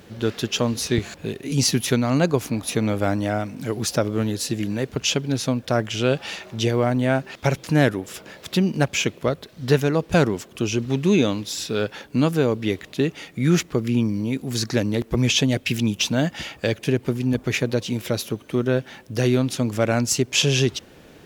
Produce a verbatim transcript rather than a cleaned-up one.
dotyczących instytucjonalnego funkcjonowania ustawy o broni cywilnej potrzebne są także działania partnerów, w tym na przykład deweloperów, którzy budując nowe obiekty już powinni uwzględniać pomieszczenia piwniczne, które powinny posiadać infrastrukturę dającą gwarancję przeżycia.